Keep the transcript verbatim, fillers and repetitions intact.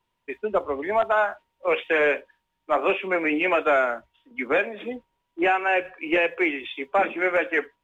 λυθούν τα προβλήματα, ώστε να δώσουμε μηνύματα στην κυβέρνηση για, να, για επίλυση. Υπάρχει βέβαια και